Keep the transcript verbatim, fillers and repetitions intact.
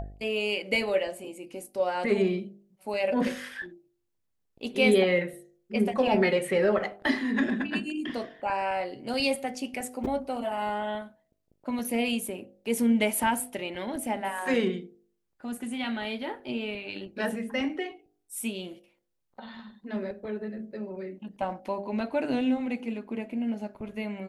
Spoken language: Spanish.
Eh, Débora se dice que es toda dura, Sí, fuerte uf, y que y esta, es esta como chica, merecedora. sí, total, ¿no? Y esta chica es como toda, ¿cómo se dice? Que es un desastre, ¿no? O sea, la, Sí, ¿cómo es que se llama ella? Eh, el la personaje. asistente, Sí, ah, no me acuerdo en este momento. tampoco me acuerdo el nombre, qué locura que no nos acordemos.